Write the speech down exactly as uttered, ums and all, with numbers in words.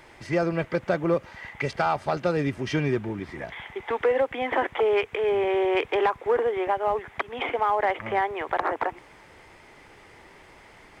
de un espectáculo que está a falta de difusión y de publicidad. ¿Y tú, Pedro, piensas que eh, el acuerdo llegado a ultimísima hora este año para retransmitir